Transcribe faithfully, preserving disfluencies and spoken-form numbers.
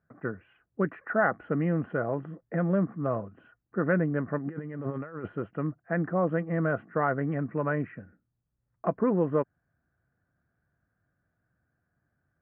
which traps immune cells in lymph nodes, preventing them from getting into the nervous system and causing M S driving inflammation. Approvals of